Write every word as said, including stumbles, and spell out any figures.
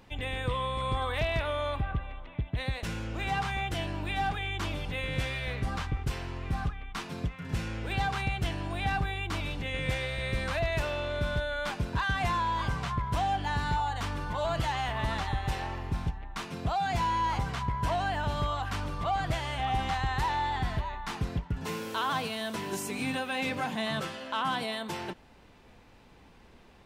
I am the seed of Abraham. I am the